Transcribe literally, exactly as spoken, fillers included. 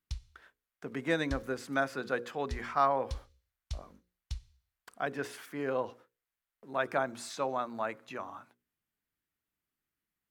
the beginning of this message, I told you how um, I just feel like I'm so unlike John.